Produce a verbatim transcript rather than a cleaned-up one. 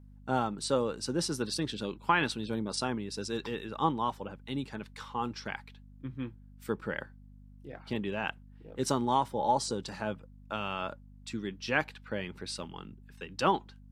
Um, so, so this is the distinction. So Aquinas, when he's writing about simony, he says it, it is unlawful to have any kind of contract mm-hmm. for prayer. Yeah, can't do that. Yep. It's unlawful also to have uh, to reject praying for someone if they don't